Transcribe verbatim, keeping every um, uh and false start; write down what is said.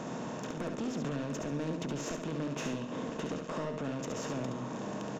but these brands are meant to be supplementary to the core brands as well.